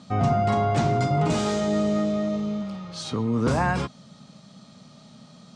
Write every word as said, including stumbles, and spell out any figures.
So that